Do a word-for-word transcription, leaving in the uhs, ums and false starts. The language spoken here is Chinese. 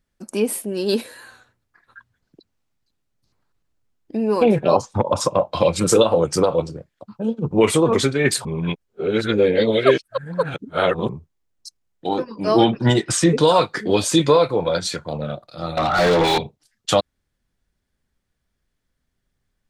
迪士尼，因为我知道。哦哦哦，我知道，我知道，我知道。我说的不是这种，呃，就是的，我这，呃，我这么多我你 C Block，我 C Block 我蛮喜欢的，呃，还有